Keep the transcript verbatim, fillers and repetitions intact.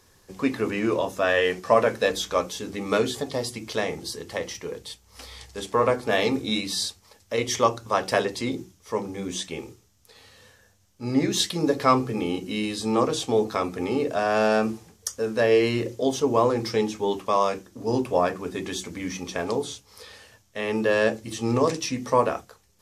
A quick review of a product that's got the most fantastic claims attached to it. This product name is ageLOC Vitality from Nu Skin. Nu Skin, the company, is not a small company. Um, they also well entrenched worldwide, worldwide with their distribution channels, and uh, it's not a cheap product.